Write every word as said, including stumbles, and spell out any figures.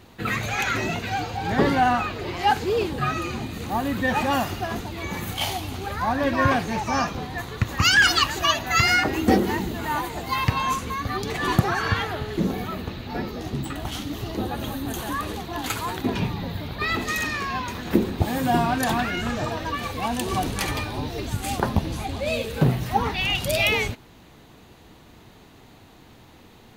Nella. Allez, descends. Allez, Nella, descends. Nella, allez, allez, Nella. Allez, allez.